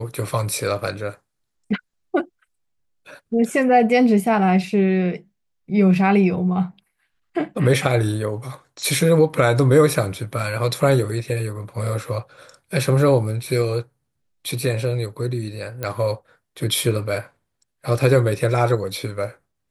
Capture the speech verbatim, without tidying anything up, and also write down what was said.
我就放弃了，反正那现在坚持下来是有啥理由吗？没啥理由吧。其实我本来都没有想去办，然后突然有一天有个朋友说：“哎，什么时候我们就去健身，有规律一点？”然后就去了呗。然后他就每天拉着我去呗。